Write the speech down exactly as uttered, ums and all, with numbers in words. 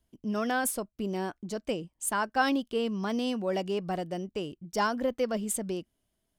ನೊಣಸೊಪ್ಪಿನ ಜೊತೆ ಸಾಕಾಣಿಕೆ ಮನೆ ಒಳಗೆ ಬರದಂತೆ ಜಾಗ್ರತೆ ವಹಿಸಬೇ.